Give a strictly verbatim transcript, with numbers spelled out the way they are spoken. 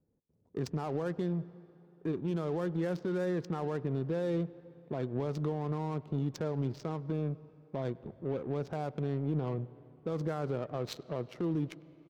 It's not working. It, you know, it worked yesterday. It's not working today. Like, what's going on? Can you tell me something? Like, what what's happening? You know, those guys are, are, are truly